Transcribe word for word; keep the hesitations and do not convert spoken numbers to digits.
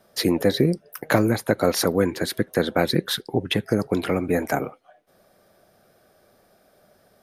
Síntesi, cal destacar els següents aspectes bàsics objecte de control ambiental.